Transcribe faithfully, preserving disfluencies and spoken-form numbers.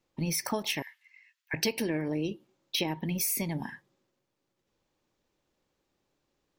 Japanese culture, particularly Japanese cinema.